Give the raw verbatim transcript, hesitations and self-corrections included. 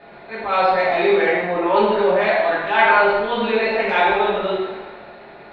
के पास है एलिमेंट वो नॉन जीरो है और क्या ट्रांसपोज लेने से डायगोनल बदल